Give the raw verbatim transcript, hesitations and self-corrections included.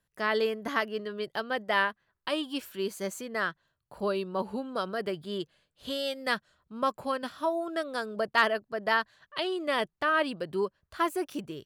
ꯀꯥꯂꯦꯟ ꯊꯥꯒꯤ ꯅꯨꯃꯤꯠ ꯑꯃꯗ ꯑꯩꯒꯤ ꯐ꯭ꯔꯤꯖ ꯑꯁꯤꯅ ꯈꯣꯏ ꯃꯍꯨꯝ ꯑꯃꯗꯒꯤ ꯍꯦꯟꯅ ꯃꯈꯣꯟ ꯍꯧꯅ ꯉꯪꯕ ꯇꯥꯔꯛꯄꯗ ꯑꯩꯅ ꯇꯥꯔꯤꯕꯗꯨ ꯊꯥꯖꯈꯤꯗꯦ ꯫